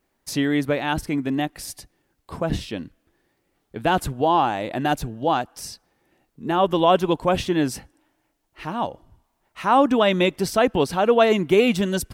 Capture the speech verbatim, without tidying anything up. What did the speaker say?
series by asking the next question. If that's why and that's what, now the logical question is how? How do I make disciples? How do I engage in this